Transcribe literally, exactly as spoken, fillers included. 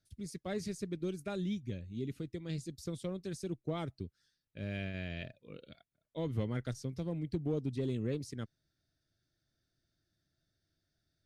os principais recebedores da liga, e ele foi ter uma recepção só no terceiro quarto. É, óbvio, a marcação estava muito boa do Jalen Ramsey na